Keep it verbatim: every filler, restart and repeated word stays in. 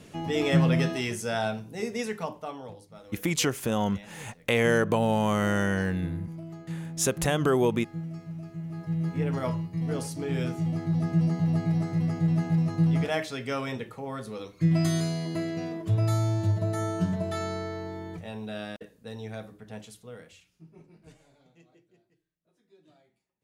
Being able to get these, um, these are called thumb rolls, by the way. Feature film, Airborne. September will be... You get them real, real smooth. You can actually go into chords with them. And uh, then you have a pretentious flourish.